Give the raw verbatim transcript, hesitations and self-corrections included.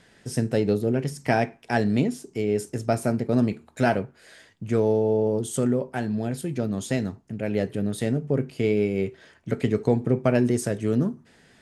sesenta y dos dólares cada al mes es, es bastante económico. Claro, yo solo almuerzo y yo no ceno. En realidad yo no ceno porque lo que yo compro para el desayuno